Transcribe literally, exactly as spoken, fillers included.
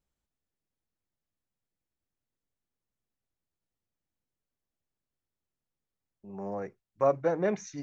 Ouais. Bah, ben, même si